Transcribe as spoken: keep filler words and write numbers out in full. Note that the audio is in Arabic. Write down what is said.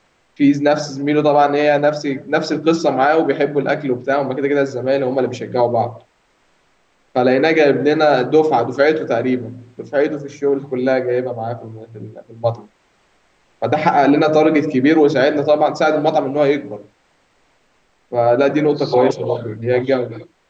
في نفس زميله طبعا، هي نفس نفس القصه معاه، وبيحبوا الاكل وبتاع، هما كده كده الزمايل هما اللي بيشجعوا بعض. فلقيناه جايب لنا دفعه دفعته تقريبا، دفعته في الشغل كلها جايبها معاه في الم- في ال- في المطعم. فده حقق لنا تارجت كبير، وساعدنا طبعا، ساعد المطعم ان هو يكبر. فلا، دي نقطه كويسه برضه، اللي هي الجوده.